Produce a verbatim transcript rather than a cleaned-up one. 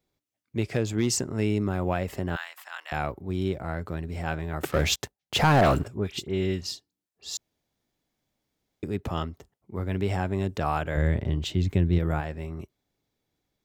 because recently my wife and I found out we are going to be having our first child, which is completely pumped. We're going to be having a daughter, and she's going to be arriving